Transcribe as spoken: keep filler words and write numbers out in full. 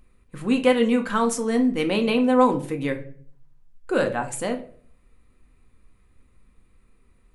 If we get a new council in, they may name their own figure. Good, I said.